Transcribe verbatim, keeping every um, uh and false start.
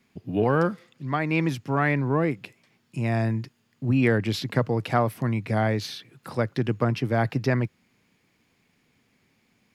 War. And my name is Brian Roig, and we are just a couple of California guys who collected a bunch of academic